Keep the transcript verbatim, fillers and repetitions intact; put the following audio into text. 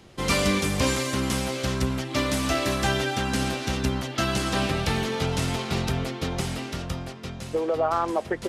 dowlad ahaan